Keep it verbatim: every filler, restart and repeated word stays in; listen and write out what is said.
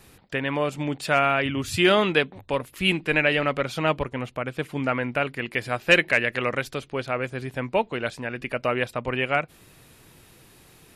tenemos mucha ilusión de por fin tener allá una persona, porque nos parece fundamental que el que se acerca, ya que los restos pues a veces dicen poco y la señalética todavía está por llegar,